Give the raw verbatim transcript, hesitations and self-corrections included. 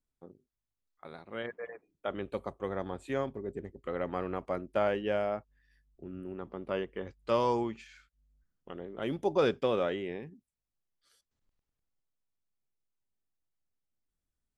a las redes. También tocas programación porque tienes que programar una pantalla, un- una pantalla que es touch. Bueno, hay un poco de todo ahí, ¿eh?